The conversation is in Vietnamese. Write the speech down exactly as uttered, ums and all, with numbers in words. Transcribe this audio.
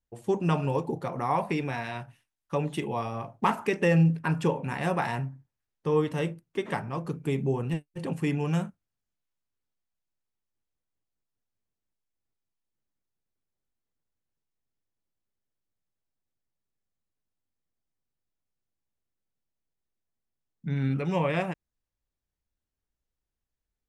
Một phút nông nổi của cậu đó khi mà không chịu ờ, bắt cái tên ăn trộm này á bạn. Tôi thấy cái cảnh nó cực kỳ buồn nhất trong phim luôn á. Ừ, đúng rồi á.